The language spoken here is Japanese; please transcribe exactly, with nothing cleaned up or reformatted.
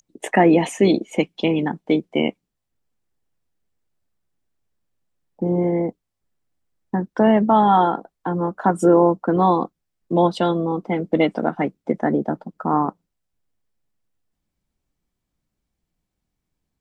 使いやすい設計になっていて、で、例えば、あの、数多くのモーションのテンプレートが入ってたりだとか、